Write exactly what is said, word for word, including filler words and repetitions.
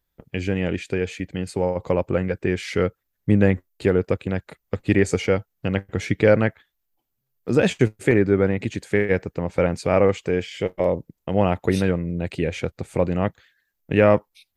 és zseniális teljesítmény, szóval kalaplengetés mindenki előtt, akinek, aki részese ennek a sikernek. Az első fél időben én kicsit féltettem a Ferencvárost, és a, a monákói nagyon nekiesett a Fradinak. Ugye a